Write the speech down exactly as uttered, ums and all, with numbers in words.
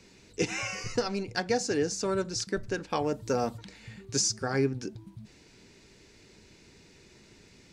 I mean, I guess it is sort of descriptive how it uh, described